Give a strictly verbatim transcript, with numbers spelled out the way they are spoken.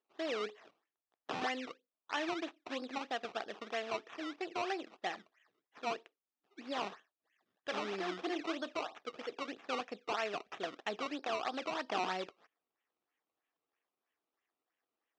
food, and I remember talking to my therapist about this and going like, so you think they're linked then? It's like, yeah. But I still couldn't pull the box because it didn't feel like a direct link. I didn't go, oh, my dad died.